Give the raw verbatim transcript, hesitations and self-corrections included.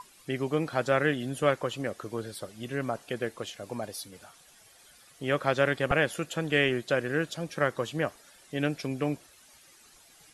미국은 가자를 인수할 것이며 그곳에서 일을 맡게 될 것이라고 말했습니다. 이어 가자를 개발해 수천 개의 일자리를 창출할 것이며 이는 중동